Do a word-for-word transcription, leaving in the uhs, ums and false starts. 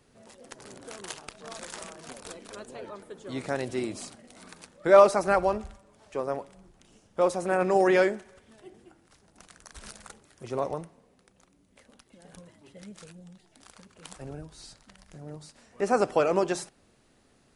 Can I take one for John? You can indeed. Who else hasn't had one? John, who else hasn't had an Oreo? Would you like one? Anyone else? Anyone else? This has a point. I'm not just...